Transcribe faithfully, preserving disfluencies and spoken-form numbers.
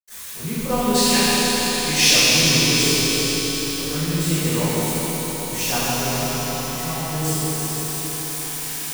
When you put on this cap, you shall be invisible. But when you take it off, you shall be